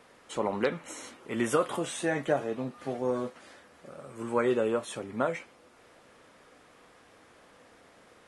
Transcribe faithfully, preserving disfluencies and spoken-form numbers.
sur l'emblème, et les autres c'est un carré. Donc pour euh, vous le voyez d'ailleurs sur l'image.